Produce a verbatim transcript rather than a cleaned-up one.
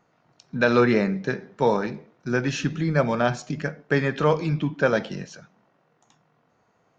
Dall'Oriente, poi, la disciplina monastica penetrò in tutta la Chiesa.